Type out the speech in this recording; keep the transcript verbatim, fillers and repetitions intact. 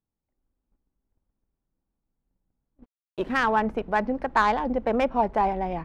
อีกห้าวันสิบวันฉันก็ตายแล้วมันจะไปไม่พอใจอะไรอ่ะ